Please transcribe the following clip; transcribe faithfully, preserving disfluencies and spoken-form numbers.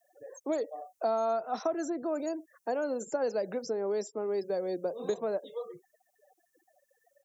Wait, uh, how does it go again? I know the start is like grips on your waist, front waist, back waist, but before that.